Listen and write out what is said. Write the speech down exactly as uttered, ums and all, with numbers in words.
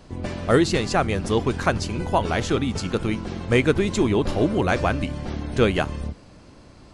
而线下面则会看情况来设立几个堆，每个堆就由头目来管理。这样，